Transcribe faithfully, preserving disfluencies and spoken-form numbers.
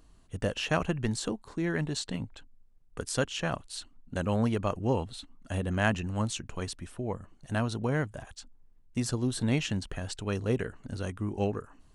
Yet that shout had been so clear and distinct. But such shouts, not only about wolves, I had imagined once or twice before, and I was aware of that. These hallucinations passed away later as I grew older.